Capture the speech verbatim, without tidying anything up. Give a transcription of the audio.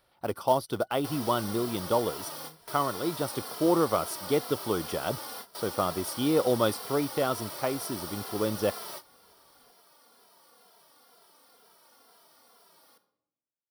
at a cost of eighty-one million dollars. Currently, just a quarter of us get the flu jab. So far this year, almost three thousand cases of influenza